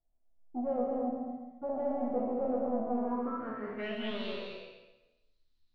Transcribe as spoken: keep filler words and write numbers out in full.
Yo con, con decirte que solo compro gamas.